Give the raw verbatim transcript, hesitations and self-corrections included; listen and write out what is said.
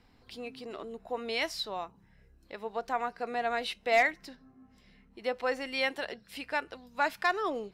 Um pouquinho aqui no, no começo, ó. Eu vou botar uma câmera mais perto. E depois ele entra, fica, vai ficar na um.